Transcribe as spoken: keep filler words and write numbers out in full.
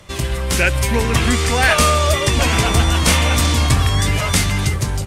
That's bulletproof glass.